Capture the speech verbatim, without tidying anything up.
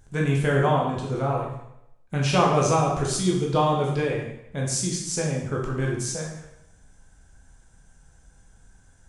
Then he fared on into the valley. And Shahrazad perceived the dawn of day and ceased saying her permitted say.